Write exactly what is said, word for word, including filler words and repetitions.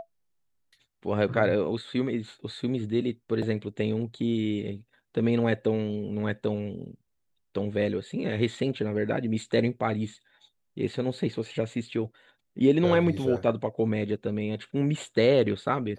Porra, cara, os filmes, os filmes dele, por exemplo, tem um que também não é tão, não é tão, tão velho assim, é recente, na verdade, Mistério em Paris. Esse eu não sei se você já assistiu. E ele não Já é vi, muito já. voltado pra comédia também, é tipo um mistério, sabe?